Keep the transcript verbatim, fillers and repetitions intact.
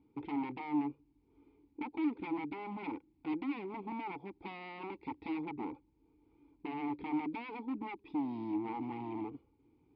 Nkramadan no. Wokɔ nkramadan ho a ade a wohu na ho paa na kɛtɛ ahodoɔ. Na nkramadan ahodoɔ pii wɔ ɔman mu.